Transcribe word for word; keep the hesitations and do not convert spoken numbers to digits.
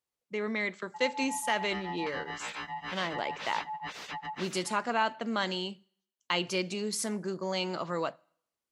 They were married for fifty-seven years, and I like that. We did talk about the money. I did do some Googling over what